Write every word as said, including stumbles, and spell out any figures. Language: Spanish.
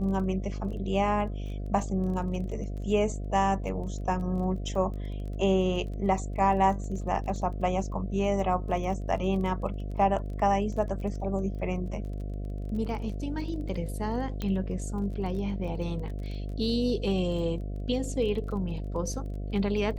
un ambiente familiar, vas en un ambiente de fiesta, te gustan mucho eh, las calas, isla, o sea, playas con piedra o playas de arena, porque cada, cada isla te ofrece algo diferente. Mira, estoy más interesada en lo que son playas de arena y eh, pienso ir con mi esposo. En realidad